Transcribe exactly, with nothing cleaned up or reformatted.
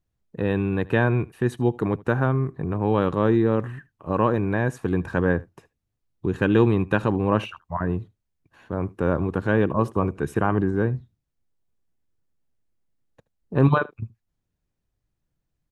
ان كان فيسبوك متهم ان هو يغير اراء الناس في الانتخابات ويخليهم ينتخبوا مرشح معين. فانت متخيل اصلا التأثير عامل ازاي؟ المهم،